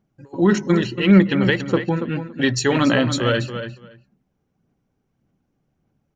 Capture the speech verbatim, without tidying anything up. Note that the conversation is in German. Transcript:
war ursprünglich eng mit dem Recht verbunden, Petitionen einzureichen.